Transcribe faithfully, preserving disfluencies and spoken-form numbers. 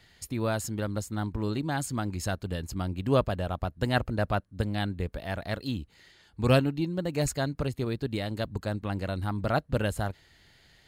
Peristiwa seribu sembilan ratus enam puluh lima, Semanggi satu dan Semanggi dua pada rapat dengar pendapat dengan D P R R I. Burhanuddin menegaskan peristiwa itu dianggap bukan pelanggaran H A M berat berdasar